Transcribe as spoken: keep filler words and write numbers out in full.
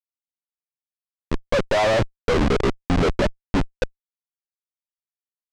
fachadas